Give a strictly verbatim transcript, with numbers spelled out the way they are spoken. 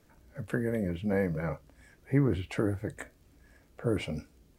I'm forgetting his name now. He was a terrific person.